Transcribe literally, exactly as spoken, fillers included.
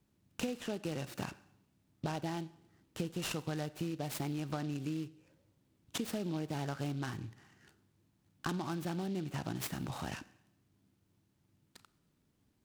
کیک را گرفتم. بعداً کیک شکلاتی، بستنی وانیلی، چیزهای مورد علاقه من. اما آن زمان نمیتوانستم بخورم.